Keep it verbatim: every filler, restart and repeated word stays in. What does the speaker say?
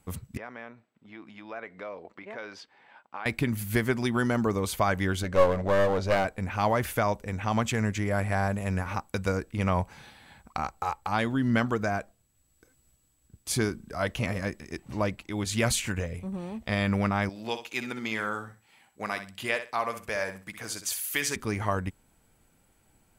Yeah, man, you, you let it go because yeah. I can vividly remember those five years ago and where I was at and how I felt and how much energy I had and how the, you know, I, I remember that to, I can't, I, it, like it was yesterday. Mm-hmm. And when I look in the mirror, when I get out of bed, because it's physically hard to